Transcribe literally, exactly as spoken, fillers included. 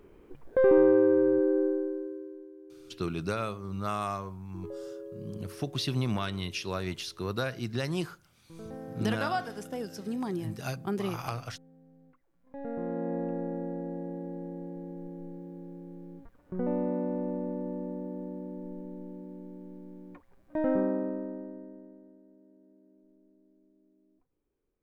Что ли, да, на в фокусе внимания человеческого, да, и для них... Дороговато достается внимание, Андрей. А, а,